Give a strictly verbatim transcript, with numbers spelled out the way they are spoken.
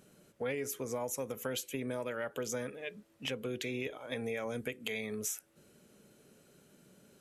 Weisz was also the first female to represent Djibouti in the Olympic Games.